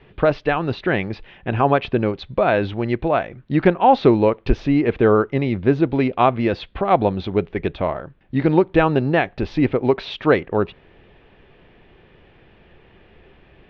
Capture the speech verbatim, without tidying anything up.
press down the strings, and how much the notes buzz when you play. You can also look to see if there are any visibly obvious problems with the guitar. You can look down the neck to see if it looks straight or if